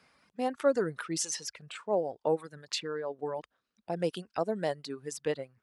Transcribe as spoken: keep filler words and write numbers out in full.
Man further increases his control over the material world by making other men do his bidding.